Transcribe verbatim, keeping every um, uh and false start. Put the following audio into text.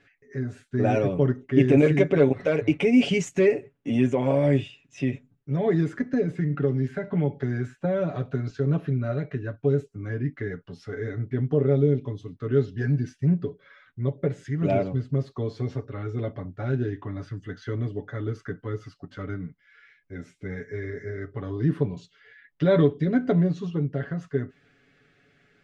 Este, Claro. Y porque tener que sí, preguntar, ¿y qué dijiste? Y es, ay, sí, no, y es que te sincroniza como que esta atención afinada que ya puedes tener y que pues en tiempo real en el consultorio es bien distinto. No percibes las claro. mismas cosas a través de la pantalla y con las inflexiones vocales que puedes escuchar en, este, eh, eh, por audífonos. Claro, tiene también sus ventajas que